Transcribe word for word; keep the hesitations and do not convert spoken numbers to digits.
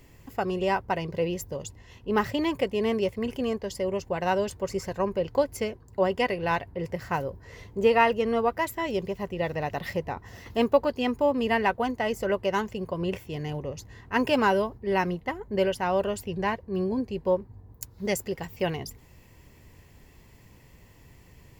Familia para imprevistos. Imaginen que tienen diez mil quinientos euros guardados por si se rompe el coche o hay que arreglar el tejado. Llega alguien nuevo a casa y empieza a tirar de la tarjeta. En poco tiempo miran la cuenta y solo quedan cinco mil cien euros. Han quemado la mitad de los ahorros sin dar ningún tipo de explicaciones.